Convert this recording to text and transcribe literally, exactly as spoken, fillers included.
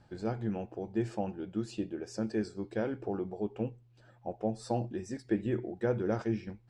Quelques arguments pour défendre le dossier de la synthèse vocale pour le breton en pensant les expédier aux gars de la région.